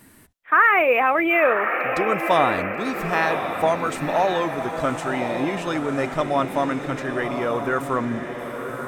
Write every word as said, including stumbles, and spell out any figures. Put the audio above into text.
Hi, how are you? Doing fine. We've had farmers from all over the country, and usually when they come on Farm and Country Radio, they're from